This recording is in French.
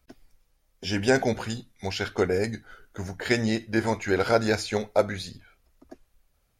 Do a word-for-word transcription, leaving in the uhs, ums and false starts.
J'ai bien compris, mon cher collègue, que vous craignez d'éventuelles radiations abusives.